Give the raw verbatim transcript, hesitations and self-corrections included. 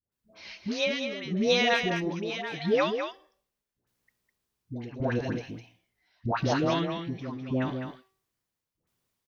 ¿Quién me diera que muriera yo? Recuérdate, Absalón, Dios mío,